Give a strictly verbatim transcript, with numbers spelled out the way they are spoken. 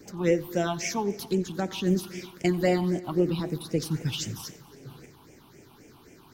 with uh, short introductions, and then I will be happy to take some questions.